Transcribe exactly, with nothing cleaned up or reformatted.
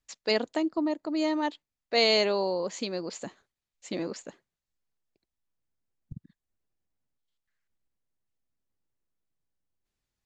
experta en comer comida de mar, pero sí me gusta, sí me gusta.